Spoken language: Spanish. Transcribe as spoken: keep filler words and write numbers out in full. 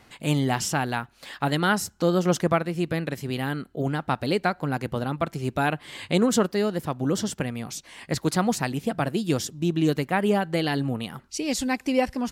en la sala. Además, todos los que participen recibirán una papeleta con la que podrán participar en un sorteo de fabulosos premios. Escuchamos a Alicia Pardillos, bibliotecaria de la Almunia. Sí, es una actividad que hemos